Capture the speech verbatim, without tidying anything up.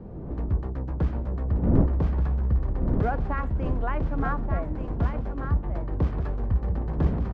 Broadcasting live from Athens. Live from Athens.